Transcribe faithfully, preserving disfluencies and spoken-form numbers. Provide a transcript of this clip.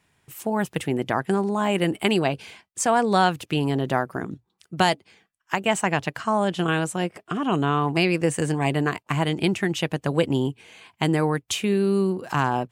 forth between the dark and the light. And anyway, so I loved being in a dark room. But I guess I got to college and I was like, I don't know, maybe this isn't right. And I, I had an internship at the Whitney, and there were two uh,